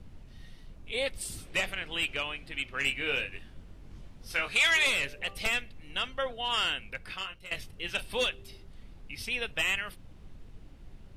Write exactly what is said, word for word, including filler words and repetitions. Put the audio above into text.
It's definitely going to be pretty good. So here it is, attempt number one. The contest is afoot. You see the banner?